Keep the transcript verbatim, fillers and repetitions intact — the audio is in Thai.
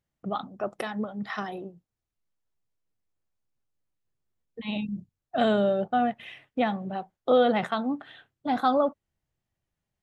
หวังกับการเมืองไทยแรงเออเข้าใจอย่างแบบเออหลายครั้งหลายครั้งเรา